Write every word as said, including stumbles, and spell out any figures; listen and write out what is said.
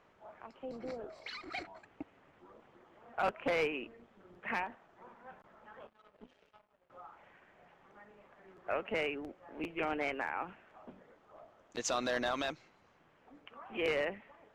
I can't do it. Okay. Huh? Okay, we doing that now. It's on there now, ma'am? Yeah.